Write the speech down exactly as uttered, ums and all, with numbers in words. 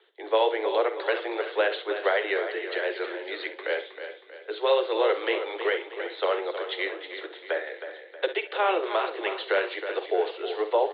involving a lot of pressing the flesh with radio D Js and the music press, as well as a lot of meet and greet and signing opportunities with fans. A big part of the marketing strategy for the horses revolved